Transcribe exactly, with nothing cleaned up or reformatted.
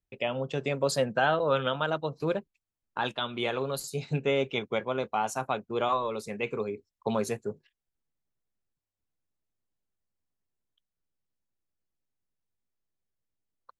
se queda mucho tiempo sentado o en una mala postura, al cambiarlo uno siente que el cuerpo le pasa factura o lo siente crujir, como dices tú.